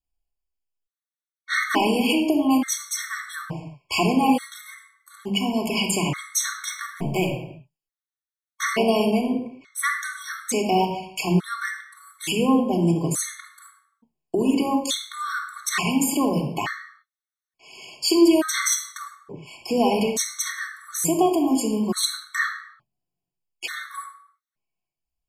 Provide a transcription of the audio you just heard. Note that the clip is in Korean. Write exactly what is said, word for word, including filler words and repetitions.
나의 행동만 칭찬하며 다른 아이에게는 공평하게 하지 않는데 다른 아이는 쌍둥이 형제가 격려받고 귀여움받는 것을 오히려 기뻐하고 자랑스러워했다. 심지어 자신도 그 아이를 칭찬하고 쓰다듬어주는 것이었다.